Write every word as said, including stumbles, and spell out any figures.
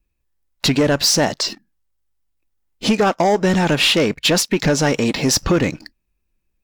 To get upset. He got all bent out of shape just because I ate his pudding.